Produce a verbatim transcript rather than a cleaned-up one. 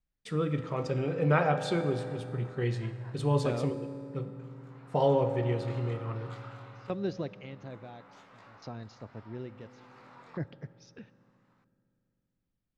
It's really good content, and and that episode was was pretty crazy, as well as like some of the, the follow-up videos that he made on it. Some of this like anti-vax, science stuff like really gets